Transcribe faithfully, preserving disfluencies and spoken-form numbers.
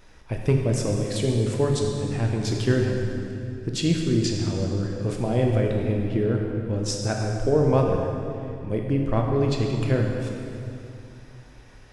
I think myself extremely fortunate in having secured him. The chief reason, however, of my inviting him here was that my poor mother might be properly taken care of.